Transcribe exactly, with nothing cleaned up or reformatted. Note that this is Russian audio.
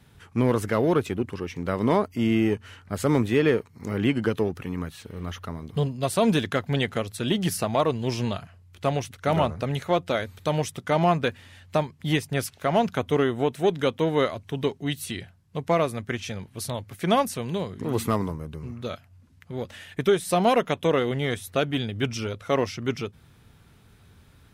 Но разговоры эти идут уже очень давно, и на самом деле Лига готова принимать нашу команду. Ну, на самом деле, как мне кажется, Лиге Самара нужна. Потому что команд да. там не хватает, потому что команды, там есть несколько команд, которые вот-вот готовы оттуда уйти. Ну, по разным причинам, в основном по финансовым, ну... ну в основном, я думаю. Да. Вот. И то есть Самара, которая, у нее стабильный бюджет, хороший бюджет,